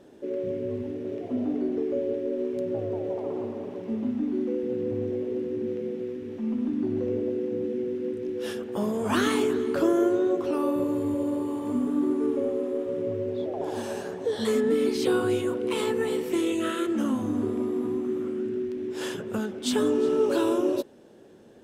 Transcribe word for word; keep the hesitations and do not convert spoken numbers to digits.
Show you everything I know. A jungle.